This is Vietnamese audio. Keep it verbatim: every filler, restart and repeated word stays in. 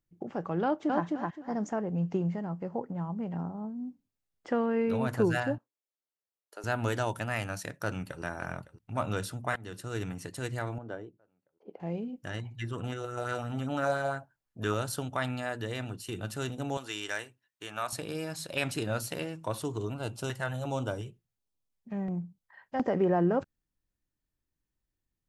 Cũng phải có lớp chứ hả? Chứ hả? Hay làm sao để mình tìm cho nó cái hội nhóm để nó Đúng chơi rồi, thật thử trước? ra thật ra mới đầu cái này nó sẽ cần kiểu là mọi người xung quanh đều chơi thì mình sẽ chơi theo cái môn đấy. Thì thấy Đấy, ví dụ như ờ, những ờ, đứa xung quanh ờ, đứa em của chị nó chơi những cái môn gì đấy thì nó sẽ em chị nó sẽ có xu hướng là chơi theo những cái môn đấy. ừ. Nhưng tại vì là lớp